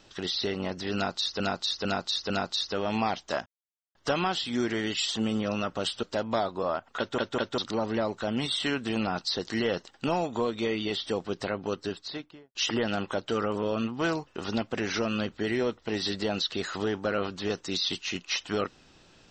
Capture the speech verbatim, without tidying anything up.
воскресенье двенадцатого марта. Томаш Юрьевич сменил на посту Табаго, который возглавлял комиссию двенадцать лет, но у Гогия есть опыт работы в ЦИКе, членом которого он был в напряженный период президентских выборов две тысячи четвёртого года.